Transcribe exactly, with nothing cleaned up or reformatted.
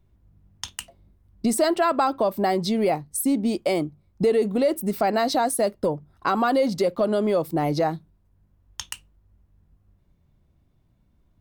The Central Bank of Nigeria (C B N) dey regulate the financial sector and manage the economy of Naija.